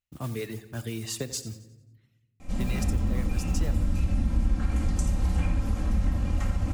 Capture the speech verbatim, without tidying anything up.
og Mette Marie Svendsen. Det næste, jeg kan præsentere,